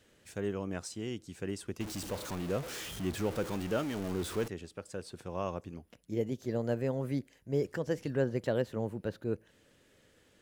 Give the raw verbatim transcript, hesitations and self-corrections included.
Il fallait le remercier et qu'il fallait souhaiter qu'il se porte candidat. Il n'est toujours pas candidat, mais on le souhaite et j'espère que ça se fera rapidement. Il a dit qu'il en avait envie. Mais quand est-ce qu'il doit se déclarer selon vous ? Parce que